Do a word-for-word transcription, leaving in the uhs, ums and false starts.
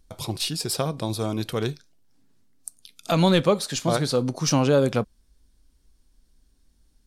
apprenti, c'est ça, dans un étoilé? À mon époque, parce que je pense ouais. que ça a beaucoup changé avec la...